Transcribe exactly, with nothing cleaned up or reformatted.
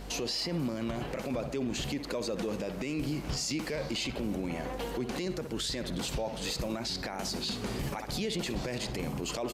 Sua semana para combater o mosquito causador da dengue, zika e chikungunya. oitenta por cento dos focos estão nas casas. Aqui a gente não perde tempo. Os